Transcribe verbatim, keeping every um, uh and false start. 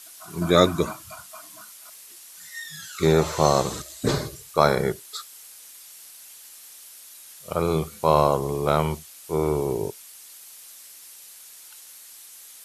jug, K for kite, L for lamp,